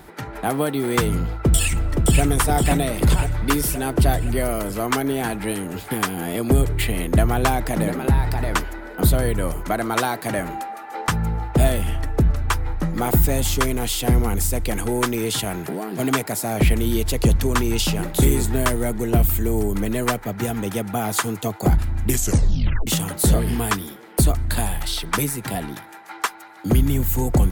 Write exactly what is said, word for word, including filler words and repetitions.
That body way. Come and suck on it. These Snapchat girls, how money I dream. I'm milk train, them I like them. I'm sorry though, but I'm a like them. Hey. My first show in a shine one, second whole nation. Wanna make a session, you check your tonation. Please no irregular flow. Many rapper be a mega bass on talk. This is talk money, talk cash, basically meaningful.